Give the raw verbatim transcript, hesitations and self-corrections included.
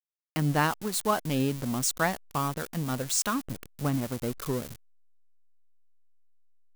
And that was what made the muskrat father and mother stop it whenever they could.